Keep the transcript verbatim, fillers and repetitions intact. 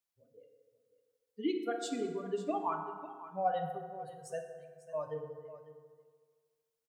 Drygt vart tjugonde barn har en funktionsnedsättning.